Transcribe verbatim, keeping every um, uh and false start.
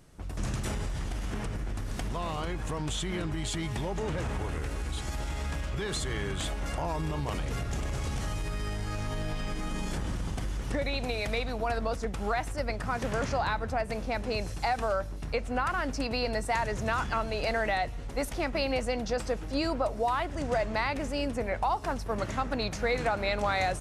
Live from C N B C Global Headquarters, this is On the Money. Good evening. It may be one of the most aggressive and controversial advertising campaigns ever. It's not on T V and this ad is not on the internet. This campaign is in just a few but widely read magazines, and it all comes from a company traded on the N Y S